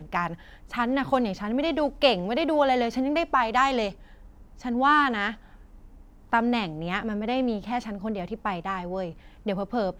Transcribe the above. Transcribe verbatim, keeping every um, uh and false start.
กันฉันนะคนอย่างฉันไม่ได้ดูเก่งไม่ได้ดูอะไรเลยฉันยังได้ไปได้เลยฉันว่านะตำแหน่งเนี้ยมันไม่ได้มีแค่ฉันคนเดียวที่ไปได้เว้ยเดี๋ยวเผลอ